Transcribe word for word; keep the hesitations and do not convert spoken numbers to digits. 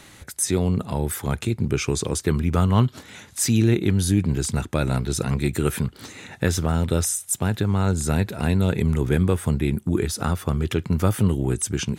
Aktion auf Raketenbeschuss aus dem Libanon Ziele im Süden des Nachbarlandes angegriffen. Es war das zweite Mal seit einer im November von den U S A vermittelten Waffenruhe zwischen